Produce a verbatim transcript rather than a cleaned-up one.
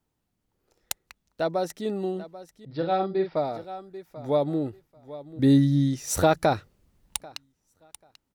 Tabaskinmu jegambe fa buamu bei sraka.